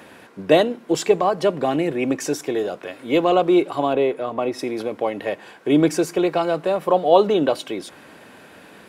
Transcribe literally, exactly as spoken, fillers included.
Then उसके बाद जब गाने रीमिक्सेस के लिए जाते हैं, ये वाला भी हमारे हमारी सीरीज में पॉइंट है, रीमिक्सेस के लिए कहाँ जाते हैं? From all the industries.